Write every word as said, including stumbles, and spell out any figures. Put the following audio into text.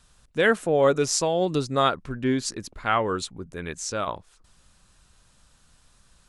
Therefore, the soul does not produce its powers within itself.